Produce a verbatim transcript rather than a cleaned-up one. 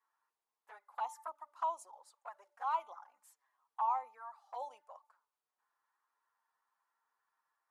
The request for proposals, or the guidelines, are your holy book.